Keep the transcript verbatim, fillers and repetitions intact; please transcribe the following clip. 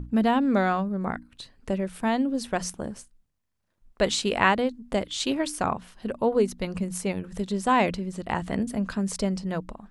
Madame Merle remarked that her friend was restless, but she added that she herself had always been consumed with a desire to visit Athens and Constantinople.